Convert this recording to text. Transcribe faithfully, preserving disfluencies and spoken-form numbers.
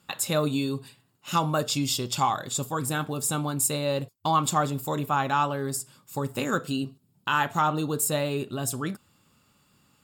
tell you how much you should charge. So for example, if someone said, oh, I'm charging forty-five dollars for therapy, I probably would say, let's re-